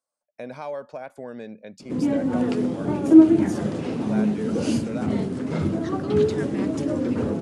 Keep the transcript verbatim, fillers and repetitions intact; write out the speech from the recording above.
and how our platform and, and team stack up. Glad you stood out. How can we turn back to